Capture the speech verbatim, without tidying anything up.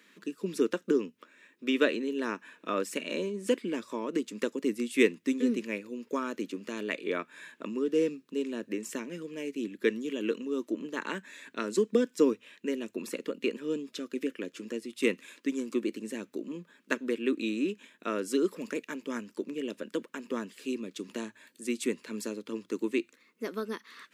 cái khung giờ tắc đường. Vì vậy nên là uh, sẽ rất là khó để chúng ta có thể di chuyển. Tuy nhiên ừ. thì ngày hôm qua thì chúng ta lại uh, mưa đêm, nên là đến sáng ngày hôm nay thì gần như là lượng mưa cũng đã uh, rút bớt rồi, nên là cũng sẽ thuận tiện hơn cho cái việc là chúng ta di chuyển. Tuy nhiên quý vị thính giả cũng đặc biệt lưu ý uh, giữ khoảng cách an toàn cũng như là vận tốc an toàn khi mà chúng ta di chuyển tham gia giao thông, thưa quý vị. Dạ vâng ạ.